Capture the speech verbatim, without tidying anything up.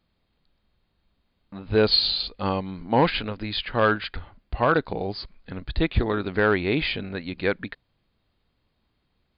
this um, motion of these charged particles, and in particular the variation that you get because